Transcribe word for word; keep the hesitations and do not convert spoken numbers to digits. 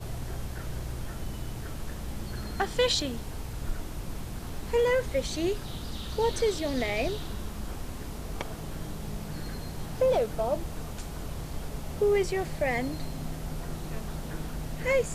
A fishy. Hello, fishy. What is your name? Hello, Bob. Who is your friend? Hi,